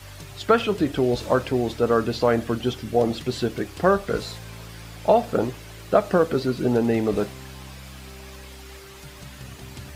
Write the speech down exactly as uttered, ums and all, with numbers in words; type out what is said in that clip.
Specialty tools are tools that are designed for just one specific purpose. Often, that purpose is in the name of the